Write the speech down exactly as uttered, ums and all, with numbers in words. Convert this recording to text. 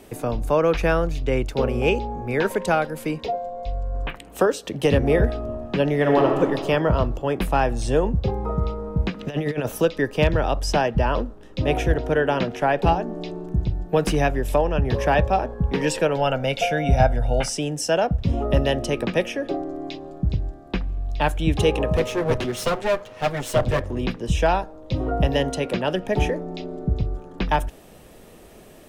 iPhone Photo Challenge Day twenty-eight, Mirror Photography. First, get a mirror. Then you're going to want to put your camera on point five zoom. Then you're going to flip your camera upside down. Make sure to put it on a tripod. Once you have your phone on your tripod, you're just going to want to make sure you have your whole scene set up and then take a picture. After you've taken a picture with your subject, have your subject leave the shot and then take another picture. After